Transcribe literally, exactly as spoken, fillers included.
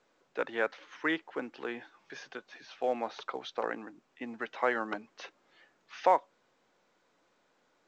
that he had frequently visited his former co-star in in retirement. Fuck.